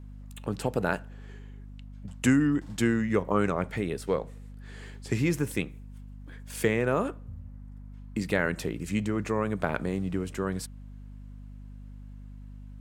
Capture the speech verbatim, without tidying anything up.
On top of that, do do your own I P as well. So here's the thing. Fan art is guaranteed. If you do a drawing of Batman, you do a drawing of